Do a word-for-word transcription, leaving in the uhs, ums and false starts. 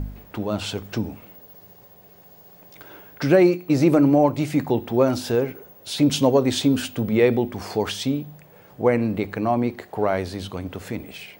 to answer to. Today is even more difficult to answer since nobody seems to be able to foresee when the economic crisis is going to finish.